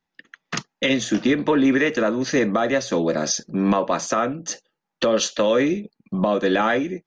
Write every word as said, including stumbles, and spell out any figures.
En su tiempo libre traduce varias obras: Maupassant, Tolstoi, Baudelaire